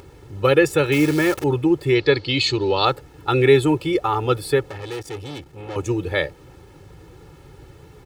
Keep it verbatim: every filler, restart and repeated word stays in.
برصغیر میں اردو تھیٹر کی شروعات انگریزوں کی آمد سے پہلے سے ہی موجود ہے۔